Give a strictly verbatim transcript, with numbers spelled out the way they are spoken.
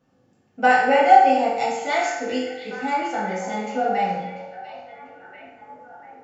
But whether they have access to it depends on the central bank.